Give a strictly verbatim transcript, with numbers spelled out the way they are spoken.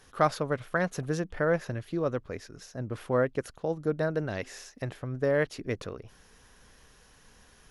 Cross over to France and visit Paris and a few other places, and before it gets cold, go down to Nice, and from there to Italy.